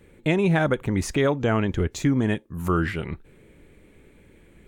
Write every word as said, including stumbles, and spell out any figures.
Any habit can be scaled down into a two-minute version.